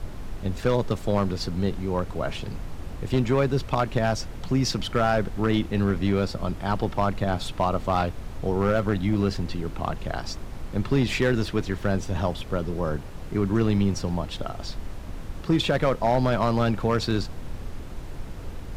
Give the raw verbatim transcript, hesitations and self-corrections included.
and fill out the form to submit your question. If you enjoyed this podcast, please subscribe, rate, and review us on Apple Podcasts, Spotify, or wherever you listen to your podcast. And please share this with your friends to help spread the word. It would really mean so much to us. Please check out all my online courses